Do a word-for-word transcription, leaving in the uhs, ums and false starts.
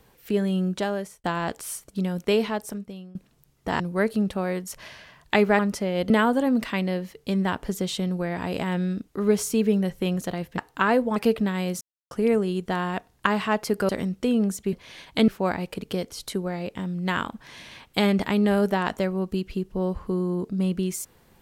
feeling jealous that, you know, they had something that I'm working towards. I wanted, now that I'm kind of in that position where I am receiving the things that I've been, I want to recognize clearly that I had to go certain things be- and before I could get to where I am now. And I know that there will be people who maybe